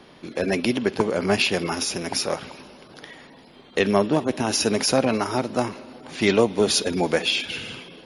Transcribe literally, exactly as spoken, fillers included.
الاناجيل بتبقى ماشيه مع السنكسار. الموضوع بتاع السنكسار النهارده في لوبوس المباشر.